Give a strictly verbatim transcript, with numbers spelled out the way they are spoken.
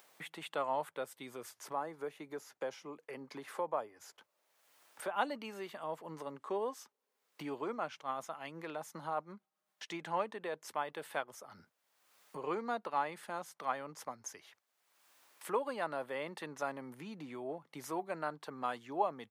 ich darauf, dass dieses zweiwöchige Special endlich vorbei ist. Für alle, die sich auf unseren Kurs, die Römerstraße, eingelassen haben, steht heute der zweite Vers an. Römer drei, Vers dreiundzwanzig. Florian erwähnt in seinem Video die sogenannte Major-Methode.